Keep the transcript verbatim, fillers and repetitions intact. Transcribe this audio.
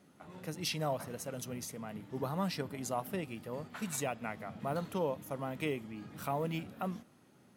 کەس ئیشی ناوەستێ لەسەر ئەنجومەنی سلێمانی و بە هەمان شێوە کە ئیزافەیەکەیتەوە هیچ زیاد ناکە مادەم تۆ فەرمانگەیەک بی خاوەنی ئەم